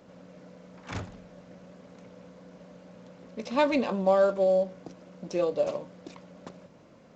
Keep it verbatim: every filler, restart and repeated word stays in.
Like having a marble dildo.